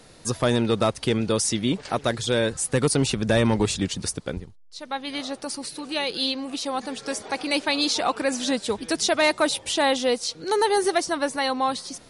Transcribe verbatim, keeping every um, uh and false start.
bardzo fajnym dodatkiem do C V, a także z tego, co mi się wydaje, mogło się liczyć do stypendium. Trzeba wiedzieć, że to są studia i mówi się o tym, że to jest taki najfajniejszy okres w życiu i to trzeba jakoś przeżyć, no nawiązywać nowe znajomości.